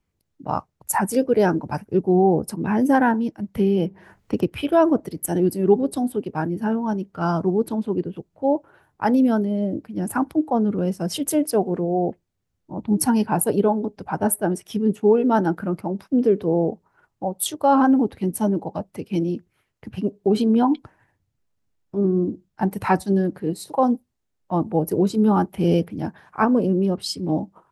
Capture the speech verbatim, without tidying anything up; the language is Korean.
막 자질구레한 거 말고 정말 한 사람한테 되게 필요한 것들 있잖아요. 요즘 로봇 청소기 많이 사용하니까 로봇 청소기도 좋고 아니면은 그냥 상품권으로 해서 실질적으로 어, 동창회 가서 이런 것도 받았어 하면서 기분 좋을 만한 그런 경품들도 어, 추가하는 것도 괜찮을 것 같아. 괜히 그 백오십 명 음, 한테 다 주는 그 수건 어 뭐지 오십 명한테 그냥 아무 의미 없이 뭐